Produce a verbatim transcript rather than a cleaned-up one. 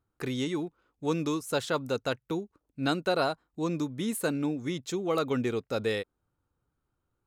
ಕ್ರಿಯೆಯು ಒಂದು ಸಶಬ್ದ ತಟ್ಟು ನಂತರ ಒಂದು ಬೀಸನ್ನು ವೀಚು ಒಳಗೊಂಡಿರುತ್ತದೆ.